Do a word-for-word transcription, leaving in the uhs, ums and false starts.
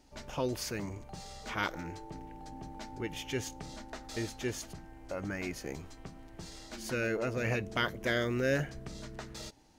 pulsing pattern, which just is just amazing. So as I head back down there,